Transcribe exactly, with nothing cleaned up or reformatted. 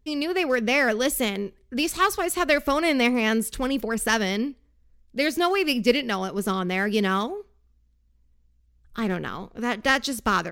He knew they were there. Listen, these housewives have their phone in their hands twenty-four seven. There's no way they didn't know it was on there, you know? I don't know. That that just bothered